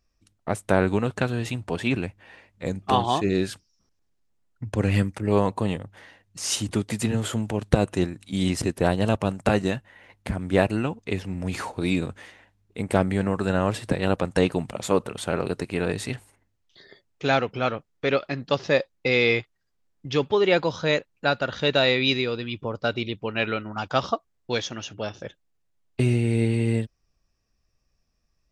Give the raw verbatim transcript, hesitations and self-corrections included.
hasta algunos casos es imposible. Ajá. Entonces, por ejemplo, coño, si tú ti- tienes un portátil y se te daña la pantalla, cambiarlo es muy jodido. En cambio, en un ordenador se te daña la pantalla y compras otro, ¿sabes lo que te quiero decir? Claro, claro. Pero entonces, eh, ¿yo podría coger la tarjeta de vídeo de mi portátil y ponerlo en una caja? ¿O eso no se puede hacer? Eh,